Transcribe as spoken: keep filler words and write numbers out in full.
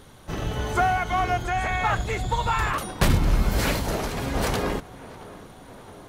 Feu à volonté! C'est parti, je bombarde!